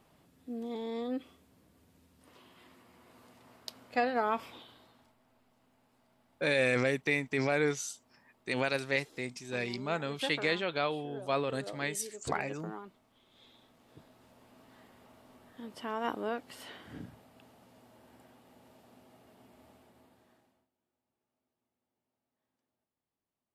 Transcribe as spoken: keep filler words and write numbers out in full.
And then cut it off. É, vai ter, tem vários, tem várias vertentes aí. Mano, eu cheguei a jogar o Valorant, mas faz um... That's how that looks.